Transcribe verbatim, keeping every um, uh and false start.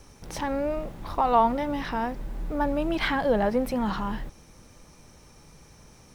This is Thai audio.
ฉันขอร้องได้ไหมคะมันไม่มีทางอื่นแล้วจริงๆหรอคะ